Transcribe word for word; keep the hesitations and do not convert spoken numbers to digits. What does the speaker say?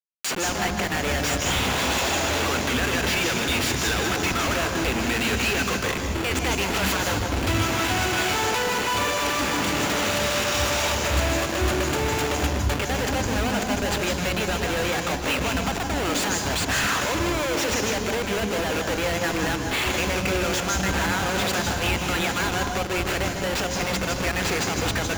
Laura Canarias. Con Pilar García Muñiz, la última hora en Mediodía Cope. Estar informado. ¿Qué tal estás? Muy buenas tardes, bienvenido a Mediodía Cope. Bueno, pasa todos los años. Hoy es ese día previo de la lotería de Navidad, en el que los más retirados están haciendo llamadas por diferentes administraciones y están buscando